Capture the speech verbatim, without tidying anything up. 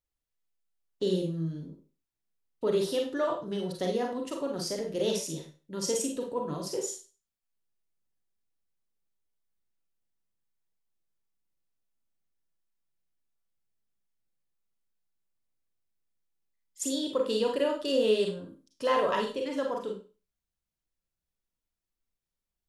Em, por ejemplo, me gustaría mucho conocer Grecia. No sé si tú conoces. Sí, porque yo creo que, claro, ahí tienes la oportunidad.